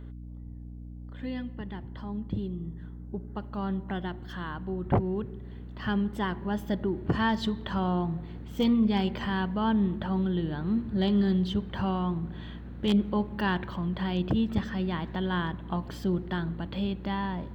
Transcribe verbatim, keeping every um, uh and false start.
เครื่องประดับท้องถิ่นอุปกรณ์ประดับขาบลูทูธทำจากวัสดุผ้าชุบทองเส้นใยคาร์บอนทองเหลืองและเงินชุบทองเป็นโอกาสของไทยที่จะขยายตลาดออกสู่ต่างประเทศได้